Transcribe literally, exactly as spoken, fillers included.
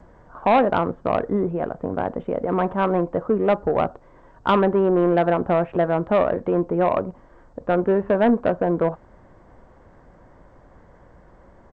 har ett ansvar i hela sin värdekedja. Man kan inte skylla på att ah, men det är min leverantörs leverantör, det är inte jag. Utan du förväntas ändå